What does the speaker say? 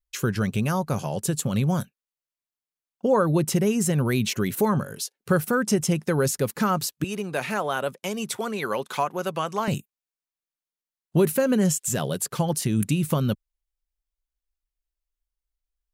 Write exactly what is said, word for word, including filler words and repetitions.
for drinking alcohol to twenty-one? Or would today's enraged reformers prefer to take the risk of cops beating the hell out of any twenty-year-old caught with a Bud Light? Would feminist zealots call to defund the